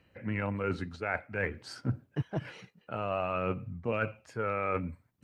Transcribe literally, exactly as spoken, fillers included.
me on those exact dates. uh, but uh,